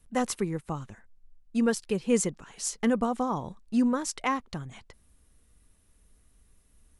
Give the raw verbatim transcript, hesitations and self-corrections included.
That's for your father. You must get his advice, and above all, you must act on it.